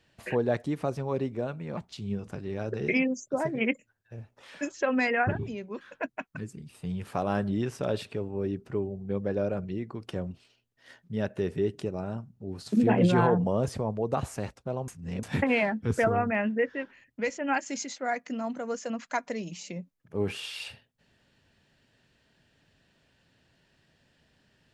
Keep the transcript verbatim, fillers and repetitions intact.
folha aqui, fazer um origami ótimo, tá ligado? Aí, Isso você- aí, é. seu melhor amigo. Mas enfim, falar nisso, acho que eu vou ir pro meu melhor amigo, que é um- minha T V, que lá os Vai filmes de lá. romance, o amor dá certo pelo menos. É, Eu pelo sou, menos. Vê se, vê se não assiste Shrek não, pra você não ficar oxe.